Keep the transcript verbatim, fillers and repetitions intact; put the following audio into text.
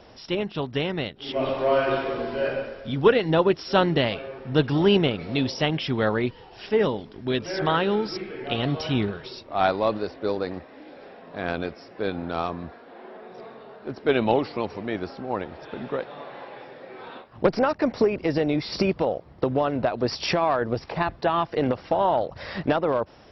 substantial damage. You wouldn't know it's Sunday. The gleaming new sanctuary filled with smiles and tears. I love this building, and it's been um, it's been emotional for me this morning. It's been great. What's not complete is a new steeple. The one that was charred was capped off in the fall. Now there are